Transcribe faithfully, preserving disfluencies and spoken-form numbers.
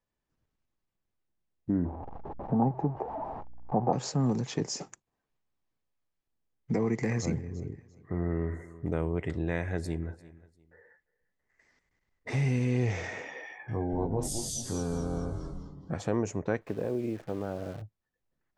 مم. يونايتد ولا أرسنال ولا تشيلسي؟ دوري لا هزيمة. طيب. مم. دوري لا هزيمة. إيه، هو بص، آه، عشان مش متأكد قوي فأنا